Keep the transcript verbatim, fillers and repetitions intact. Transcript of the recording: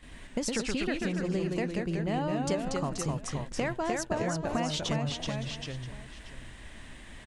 Mister Peterkin believed there could be no difficulty. There was but one question.